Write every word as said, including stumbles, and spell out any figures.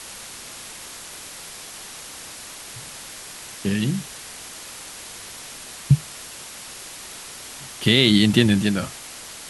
Ok. Ok, entiendo, entiendo.